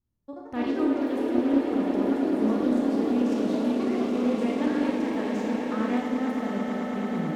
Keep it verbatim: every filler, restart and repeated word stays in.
തടി കൊണ്ടുള്ള സിനിമകൾക്കൊപ്പം ഗോതമ്പ് പൊടിയും ശേഷവും വെള്ളം നിറച്ച കലശം ആരാധനാ സ്ഥലത്ത് എത്തുന്നു.